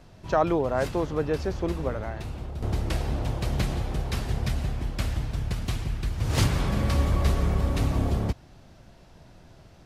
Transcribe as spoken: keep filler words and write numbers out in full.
चालू हो रहा है तो उस वजह से शुल्क बढ़ रहा है।